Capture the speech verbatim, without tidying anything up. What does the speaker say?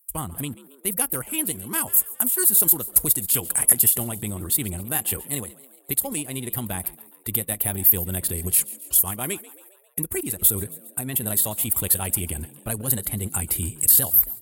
Spawn, I mean, they've got their hands in your mouth. I'm sure this is some sort of twisted joke. I, I just don't like being on the receiving end of that joke. Anyway, they told me I needed to come back to get that cavity filled the next day, which was fine by me. In the previous episode, I mentioned that I saw Chief Clicks at I T again, but I wasn't attending I T itself.